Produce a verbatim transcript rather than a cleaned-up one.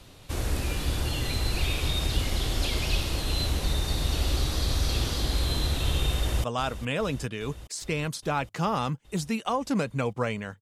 A lot of mailing to do, Stamps dot com is the ultimate no-brainer.